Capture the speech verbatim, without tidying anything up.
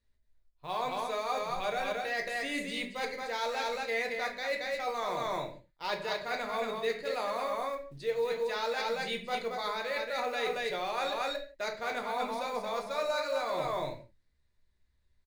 हम सब भरल टैक्सी जीपक चालक के तकैत छलहुं आ जखन हम देखलहुं जे ओ चालक जीपक बाहरे टहलैत छल तखन हम सब हँसऽ लगलहुं।